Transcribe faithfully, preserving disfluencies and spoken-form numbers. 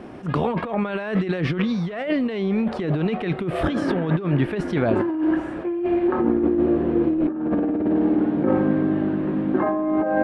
Grand Corps Malade et la jolie Yael Naïm qui a donné quelques frissons au dôme du festival.